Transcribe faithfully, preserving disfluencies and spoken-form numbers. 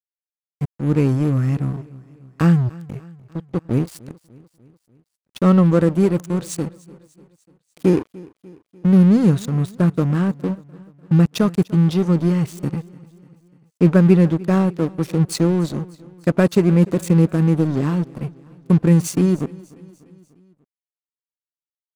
Eppure io ero anche tutto questo. Ciò non vorrà dire forse che non io sono stato amato, ma ciò che fingevo di essere. Il bambino educato, coscienzioso, capace di mettersi nei panni degli altri, comprensivo.